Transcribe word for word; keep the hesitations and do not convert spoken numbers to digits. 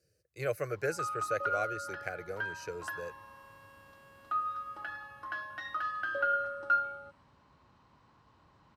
You know, from a business perspective, obviously Patagonia shows that